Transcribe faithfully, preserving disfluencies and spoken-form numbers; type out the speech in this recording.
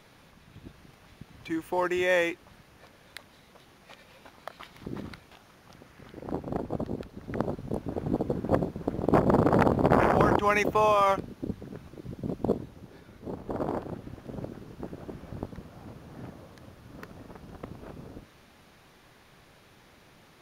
two forty-eight. four twenty-four.